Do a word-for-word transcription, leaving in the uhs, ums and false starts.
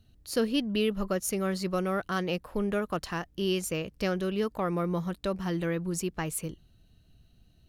শ্বহীদ বীৰ ভগৎ সিঙৰ জীৱনৰ আন এক সুন্দৰ কথা এয়ে যে তেওঁ দলীয় কৰ্মৰ মহত্ব ভালদৰে বুজি পাইছিল।